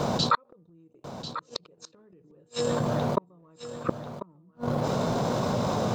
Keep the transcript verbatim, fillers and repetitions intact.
Probably the easiest to get started with, although I prefer home.